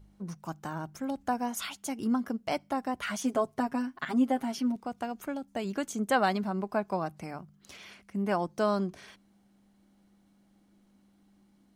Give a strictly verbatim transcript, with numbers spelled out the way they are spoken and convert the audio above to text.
묶었다가 풀렀다가 살짝 이만큼 뺐다가 다시 넣었다가 아니다 다시 묶었다가 풀렀다. 이거 진짜 많이 반복할 것 같아요. 근데 어떤